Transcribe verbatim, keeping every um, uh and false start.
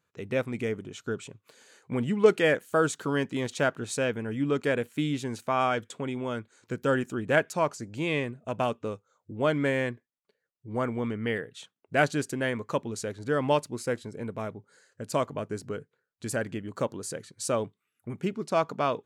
They definitely gave a description. When you look at First Corinthians chapter seven, or you look at Ephesians five, twenty-one to thirty-three, that talks again about the one man, one woman marriage. That's just to name a couple of sections. There are multiple sections in the Bible that talk about this, but just had to give you a couple of sections. So when people talk about